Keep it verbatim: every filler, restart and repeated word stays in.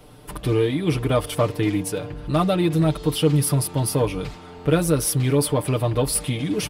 który już gra w czwartej lidze. Nadal jednak potrzebni są sponsorzy. Prezes Mirosław Lewandowski już